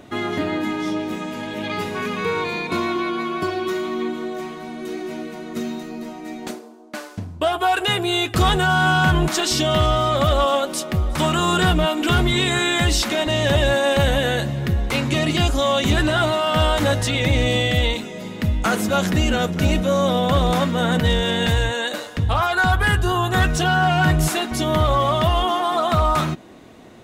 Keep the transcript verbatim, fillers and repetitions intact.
باور نمی کنم چشات غرور من رو میشکنه، این گریه های لعنتی از وقتی رفتی با منه. حالا بدون تکس تو